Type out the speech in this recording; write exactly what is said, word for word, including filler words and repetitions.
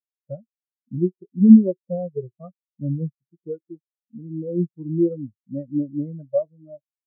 Да? Нали, именно в тази графа на нещо, което нали, не е информирано, не, не, не е на база на